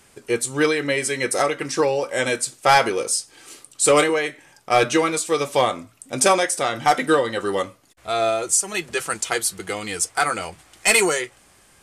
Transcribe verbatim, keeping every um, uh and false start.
It's really amazing, it's out of control, and it's fabulous. So anyway, uh, join us for the fun. Until next time, happy growing, everyone. Uh, so many different types of begonias. I don't know. Anyway,